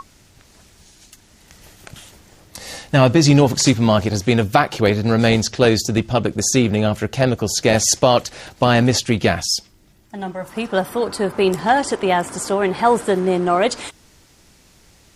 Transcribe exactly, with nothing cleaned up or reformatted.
Now, a busy Norfolk supermarket has been evacuated and remains closed to the public this evening after a chemical scare sparked by a mystery gas. A number of people are thought to have been hurt at the Asda store in Helsden near Norwich.